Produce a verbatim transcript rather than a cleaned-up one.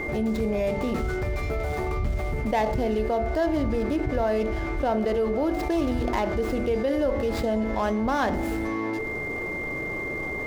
ingenuity. That helicopter will be deployed from the robot's belly at the suitable location on Mars.